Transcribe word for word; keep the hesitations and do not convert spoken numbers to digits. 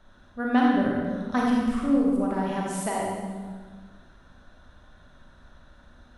Remember, I can prove what I have said.